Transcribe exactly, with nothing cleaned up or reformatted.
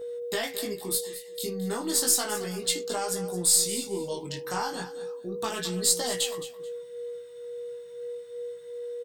técnicos que não necessariamente trazem consigo, logo de cara, um paradigma estético.